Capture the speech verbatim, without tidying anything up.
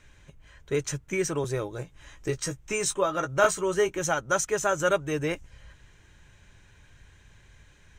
तो ये छत्तीस रोजे हो गए। तो छत्तीस को अगर दस रोजे के साथ दस के साथ ज़रब दे दे